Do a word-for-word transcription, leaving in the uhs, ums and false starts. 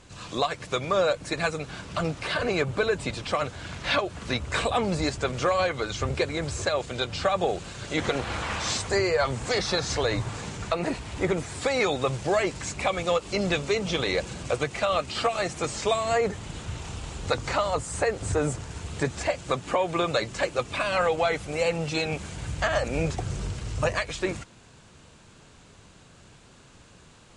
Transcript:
Like the Mercs, it has an uncanny ability to try and help the clumsiest of drivers from getting himself into trouble. You can steer viciously, and then you can feel the brakes coming on individually as the car tries to slide. The car's sensors detect the problem, they take the power away from the engine, and they actually